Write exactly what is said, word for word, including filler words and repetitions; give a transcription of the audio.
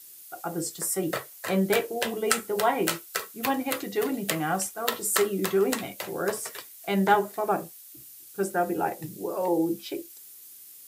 for others to see. And that will lead the way. You won't have to do anything else. They'll just see you doing that, Taurus, and they'll follow. Because they'll be like, whoa, check,